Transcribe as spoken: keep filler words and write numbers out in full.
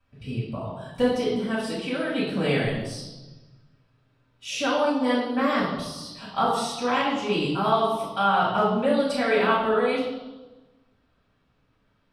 people that didn't have security clearance, showing them maps of strategy, of, uh, of military operations.